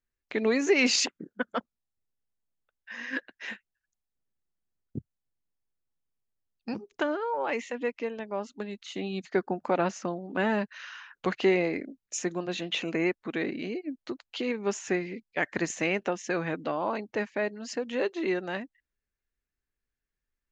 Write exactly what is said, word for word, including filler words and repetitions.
Que não existe. Então, aí você vê aquele negócio bonitinho e fica com o coração, né, porque segundo a gente lê por aí, tudo que você acrescenta ao seu redor interfere no seu dia a dia, né.